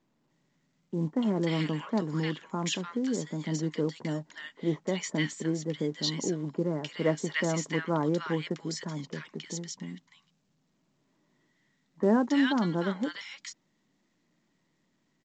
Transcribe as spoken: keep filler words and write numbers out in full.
Inte heller om de självmordsfantasier som kan dyka upp när tristessen sprider sig som ogräs, resistent mot varje positiv tankesbesprutning. Döden vandrade högst